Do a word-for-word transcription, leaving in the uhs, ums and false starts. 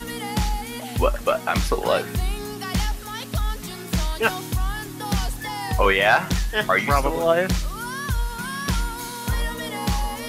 What? But I'm still alive. Yeah. Oh yeah? yeah Are you probably still alive?